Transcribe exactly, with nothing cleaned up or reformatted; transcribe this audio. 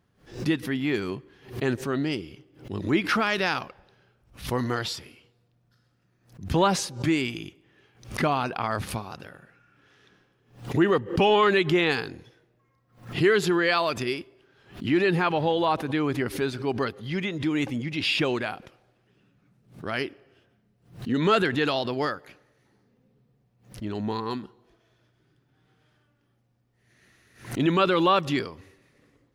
did for you and for me when we cried out for mercy. Blessed be God our Father. We were born again. Here's the reality. You didn't have a whole lot to do with your physical birth. You didn't do anything. You just showed up, right? Your mother did all the work. You know, mom. And your mother loved you.